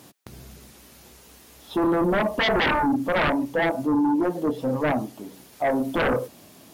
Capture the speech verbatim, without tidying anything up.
Se le nota la impronta de Miguel de Cervantes, autor